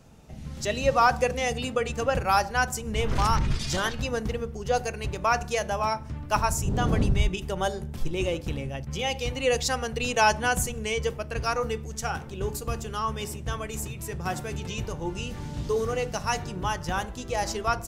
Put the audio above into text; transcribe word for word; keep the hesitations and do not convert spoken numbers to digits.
चलिए बात करते हैं अगली बड़ी खबर। राजनाथ सिंह ने मां जानकी मंदिर में पूजा करने के बाद किया दावा, कहा सीतामढ़ी में भी कमल खिलेगा ही खिलेगा। जी हां, केंद्रीय रक्षा मंत्री राजनाथ सिंह ने जब पत्रकारों ने पूछा कि लोकसभा चुनाव में सीतामढ़ी सीट से भाजपा की जीत होगी, तो उन्होंने कहा कि मां जानकी के आशीर्वाद